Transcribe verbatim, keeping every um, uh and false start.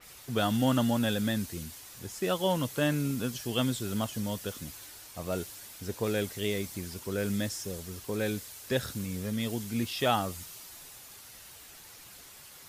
בהמון המון אלמנטים. ו-סי אר או נותן איזשהו רמז שזה משהו מאוד טכני. אבל זה כולל קריאייטיב, זה כולל מסר, וזה כולל טכני ומהירות גלישה.